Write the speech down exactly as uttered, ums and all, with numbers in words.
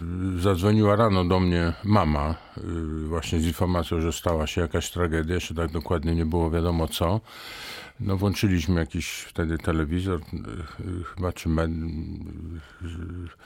Zadzwoniła rano do mnie mama właśnie z informacją, że stała się jakaś tragedia, jeszcze tak dokładnie nie było wiadomo co. No włączyliśmy jakiś wtedy telewizor, chyba czy med...